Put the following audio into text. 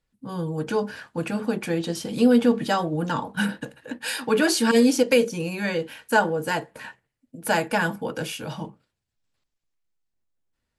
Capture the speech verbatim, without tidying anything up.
嗯，我就我就会追这些，因为就比较无脑，我就喜欢一些背景音乐，在我在在干活的时候。